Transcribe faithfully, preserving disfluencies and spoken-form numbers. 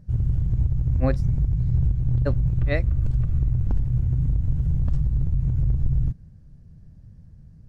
What's the heck?